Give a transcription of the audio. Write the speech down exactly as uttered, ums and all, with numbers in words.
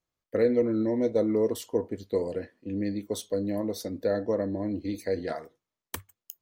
Prendono il nome dal loro scopritore, il medico spagnolo Santiago Ramón y Cajal.